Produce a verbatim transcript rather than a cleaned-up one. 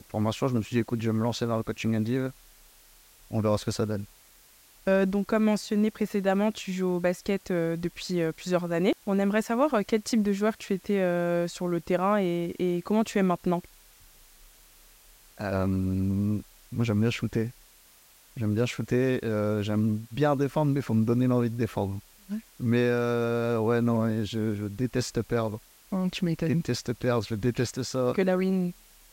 formation, je me suis dit, écoute, je vais me lancer dans le coaching individuel. On verra ce que ça donne. Euh, donc, comme mentionné précédemment, tu joues au basket euh, depuis euh, plusieurs années. On aimerait savoir euh, quel type de joueur tu étais euh, sur le terrain et, et comment tu es maintenant. Euh, moi, j'aime bien shooter. J'aime bien shooter. Euh, j'aime bien défendre, mais il faut me donner l'envie de défendre. Ouais. Mais euh, ouais, non, je, je déteste perdre. Oh, tu m'étonnes. Je déteste perdre, je déteste ça. Que la win.